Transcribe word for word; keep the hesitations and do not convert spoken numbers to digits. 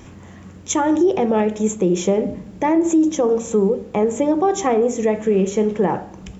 Changi M R T Station Tan Si Chong Su and Singapore Chinese Recreation Club